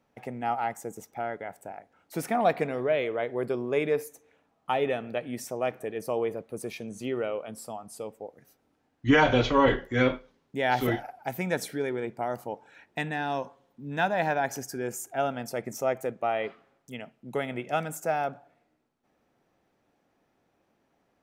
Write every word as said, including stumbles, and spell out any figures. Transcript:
I can now access this paragraph tag. So it's kind of like an array, right, where the latest item that you selected is always at position zero and so on and so forth. Yeah, that's right. Yeah. Yeah, I, th I think that's really, really powerful. And now, now that I have access to this element, so I can select it by, you know, going in the Elements tab,